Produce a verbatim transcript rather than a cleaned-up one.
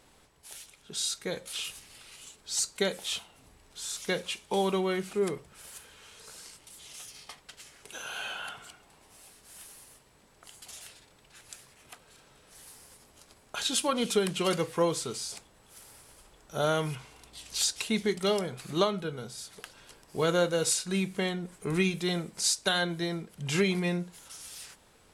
Just sketch, sketch, sketch all the way through. I just want you to enjoy the process. Um, just keep it going. Londoners, whether they're sleeping, reading, standing, dreaming,